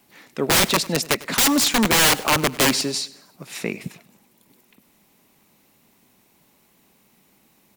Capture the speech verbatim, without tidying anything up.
The righteousness that comes from God on the basis of faith.